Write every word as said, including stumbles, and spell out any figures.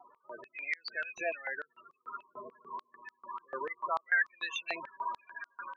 Everything here's got a generator, a rooftop air conditioning.